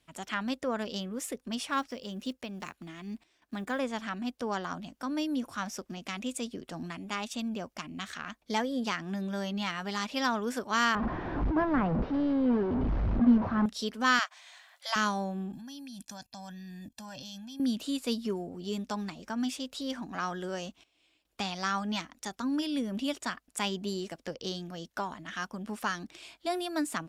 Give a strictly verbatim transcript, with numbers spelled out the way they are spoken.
อาจจะทำให้ตัวเราเองรู้สึกไม่ชอบตัวเองที่เป็นแบบนั้นมันก็เลยจะทำให้ตัวเราเนี่ยก็ไม่มีความสุขในการที่จะอยู่ตรงนั้นได้เช่นเดียวกันนะคะแล้วอีกอย่างนึงเลยเนี่ยเวลาที่เรารู้สึกว่าเมื่อไหร่ที่มีความคิดว่าเราไม่มีตัวตนตัวเองไม่มีที่จะอยู่ยืนตรงไหนก็ไม่ใช่ที่ของเราเลยแต่เราเนี่ยจะต้องไม่ลืมที่จะใจดีกับตัวเองไว้ก่อนนะคะคุณผู้ฟังเรื่องนี้มันส